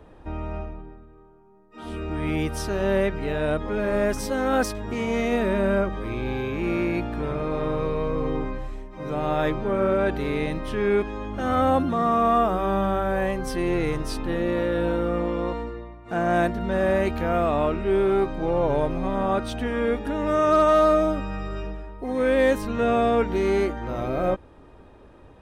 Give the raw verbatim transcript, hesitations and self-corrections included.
Sweet Savior, bless us, here we go. Thy word into our minds instill, and make our lukewarm hearts to glow with lowly love.